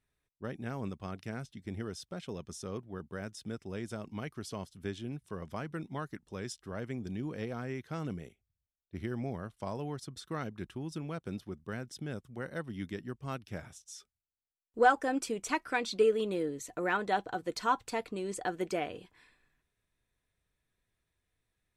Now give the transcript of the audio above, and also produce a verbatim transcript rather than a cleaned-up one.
Right now in the podcast, you can hear a special episode where Brad Smith lays out Microsoft's vision for a vibrant marketplace driving the new A I economy. To hear more, follow or subscribe to Tools and Weapons with Brad Smith wherever you get your podcasts. Welcome to TechCrunch Daily News, a roundup of the top tech news of the day.